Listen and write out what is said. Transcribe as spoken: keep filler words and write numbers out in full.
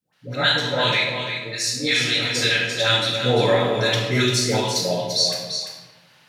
The math modeling is usually considered in terms of more than brute force forms.